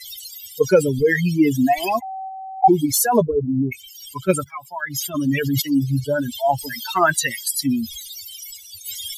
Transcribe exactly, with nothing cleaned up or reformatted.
because of where he is now, who we celebrate him with, because of how far he's come and everything he's done, and offering context to